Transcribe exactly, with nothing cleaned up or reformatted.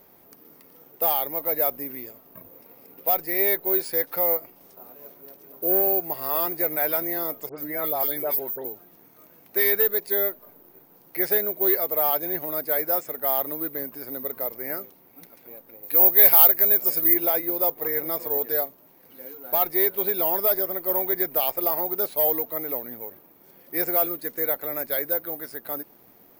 ਧਾਰਮਿਕ ਆਜ਼ਾਦੀ भी आ, पर जे कोई सिख वो महान जरनैलों ਦੀਆਂ तस्वीरां ला लैंदा फोटो तो ये किसी नूं कोई इतराज़ नहीं होना चाहिए। सरकार नूं भी बेनती सनिबर करते हैं क्योंकि हर एक ने तस्वीर लाई उहदा प्रेरणा स्रोत आ, पर जे तुसीं लाउण दा यतन करोगे जे दस लाओगे तो सौ लोगों ने लाउणी होर। इस गल नूं चित्ते रख लेना चाहिए क्योंकि सिखां दी